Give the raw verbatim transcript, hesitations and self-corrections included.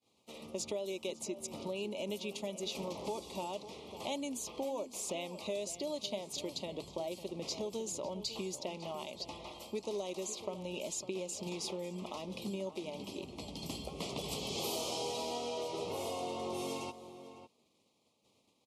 Australia gets its Clean Energy Transition Report card. And in sport, Sam Kerr still a chance to return to play for the Matildas on Tuesday night. With the latest from the S B S Newsroom, I'm Camille Bianchi.